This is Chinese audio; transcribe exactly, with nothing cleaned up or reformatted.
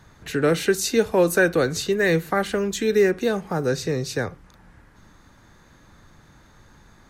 指的是气候在短期内发生剧烈变化的现象。